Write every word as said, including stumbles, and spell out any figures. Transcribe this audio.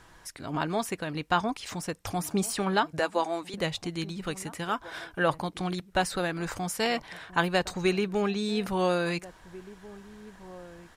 Parce que normalement, c'est quand même les parents qui font cette transmission-là, d'avoir envie d'acheter des livres, et cetera. Alors quand on lit pas soi-même le français, arriver à trouver les bons livres... Euh,